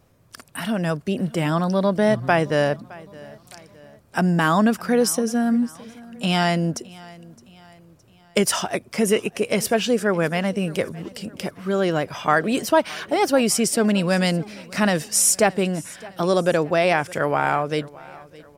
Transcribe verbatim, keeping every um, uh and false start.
I don't know, beaten down a little bit mm-hmm. by the amount of criticism. And it's because it, especially for women, I think it get, can get really like hard. That's why I think that's why you see so many women kind of stepping a little bit away after a while. They